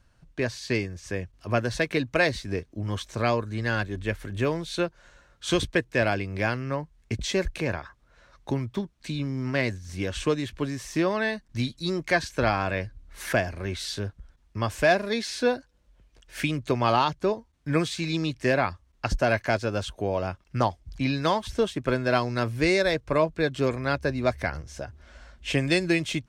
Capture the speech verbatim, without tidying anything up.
assenze. Va da sé che il preside, uno straordinario Jeffrey Jones, sospetterà l'inganno e cercherà, con tutti i mezzi a sua disposizione, di incastrare Ferris. Ma Ferris, finto malato, non si limiterà a stare a casa da scuola. No, il nostro si prenderà una vera e propria giornata di vacanza. Scendendo in città